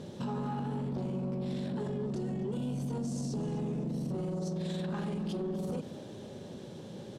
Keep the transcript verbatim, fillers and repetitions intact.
Underneath the surface, I can feel